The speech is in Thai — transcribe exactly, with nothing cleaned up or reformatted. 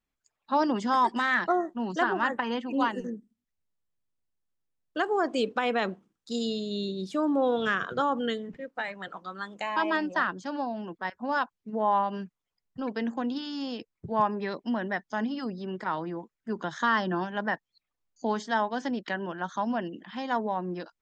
เพราะว่าหนูชอบมาก เออ หนูสาแล้วปกติ มารถไปได้ทุกอืวัน ม ๆ แล้วปกติไปแบบกี่ชั่วโมงอะรอบนึงที่ไปเหมือนออกกำลังกายอะไรประมาณสาเงี้ยมชั่วโมงหนูไปเพราะว่าวอร์มหนูเป็นคนที่วอร์มเยอะเหมือนแบบตอนที่อยู่ยิมเก่าอยู่อยู่กับค่ายเนาะแล้วแบบโค้ชเราก็สนิทกันหมดแล้วเขาเหมือนให้เราวอร์มเยอะ